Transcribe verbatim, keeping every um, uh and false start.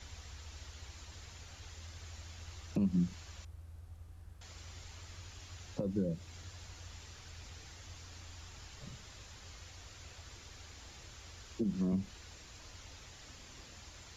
Hı hı. Tabii. Hı hı.